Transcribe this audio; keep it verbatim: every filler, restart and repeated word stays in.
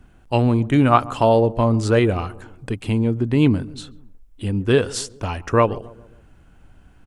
Only do not call upon Zadok, the king of the demons, in this thy trouble.